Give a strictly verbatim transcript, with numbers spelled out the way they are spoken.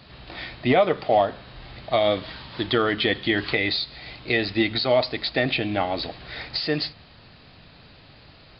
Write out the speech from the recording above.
The other part of the Durajet gear case is the exhaust extension nozzle. Since